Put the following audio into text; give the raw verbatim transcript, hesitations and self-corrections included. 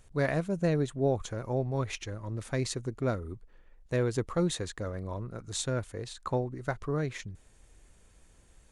Wherever there is water or moisture on the face of the globe, there is a process going on at the surface called evaporation.